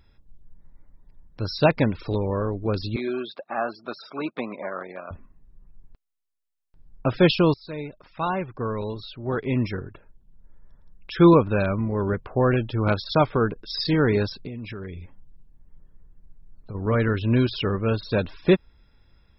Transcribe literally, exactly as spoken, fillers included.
The second floor was used as the sleeping area. Officials say five girls were injured. Two of them were reported to have suffered serious injury. The Reuters news service said fifty